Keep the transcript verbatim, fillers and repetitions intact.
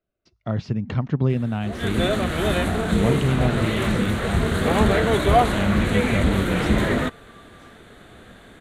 are sitting comfortably in the ninth seed. One game out of the eighth seed.